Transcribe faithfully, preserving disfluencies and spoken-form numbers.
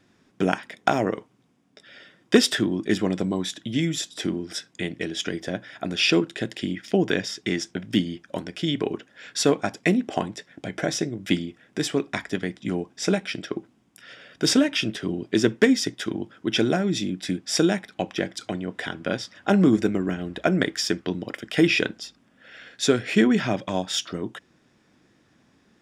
Black Arrow. This tool is one of the most used tools in Illustrator, and the shortcut key for this is V on the keyboard. So at any point by pressing V, this will activate your selection tool. The selection tool is a basic tool which allows you to select objects on your canvas and move them around and make simple modifications. So here we have our stroke.